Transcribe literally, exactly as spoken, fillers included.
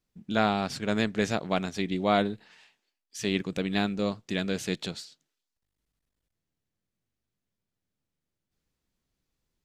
Las grandes empresas van a seguir igual, seguir contaminando, tirando desechos.